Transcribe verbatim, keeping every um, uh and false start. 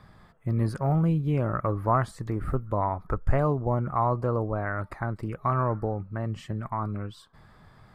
In his only year of varsity football, Papale won All-Delaware County Honorable Mention honors.